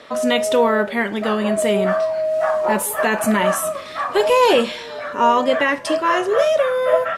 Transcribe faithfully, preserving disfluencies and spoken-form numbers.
Dogs next door are apparently going insane. That's, that's nice. Okay, I'll get back to you guys later.